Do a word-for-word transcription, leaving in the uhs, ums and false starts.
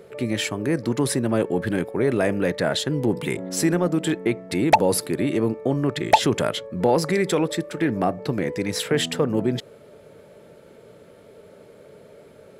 King এর সঙ্গে দুটো সিনেমায় অভিনয় করে লাইমলাইটে আসেন বুবলি। সিনেমা দুটির একটি বসগিরি এবং অন্যটি শুটার। বসগিরি চলচ্চিত্রটির মাধ্যমে তিনি শ্রেষ্ঠ নবীন